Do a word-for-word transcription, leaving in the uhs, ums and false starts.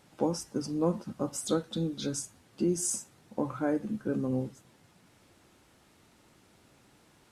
Post is not obstructing justice or hiding criminals.